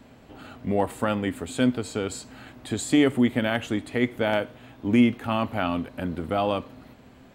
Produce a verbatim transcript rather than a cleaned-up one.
more friendly for synthesis, to see if we can actually take that lead compound and develop